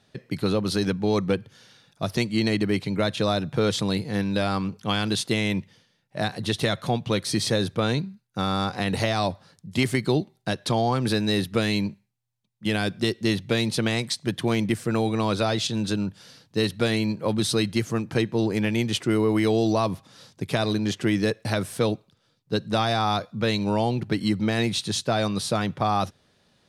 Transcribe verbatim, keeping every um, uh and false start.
because obviously the board, but I think you need to be congratulated personally. And um, I understand uh, just how complex this has been uh, and how difficult at times. And there's been, you know, th- there's been some angst between different organisations, and there's been obviously different people in an industry where we all love the cattle industry that have felt that they are being wronged, but you've managed to stay on the same path.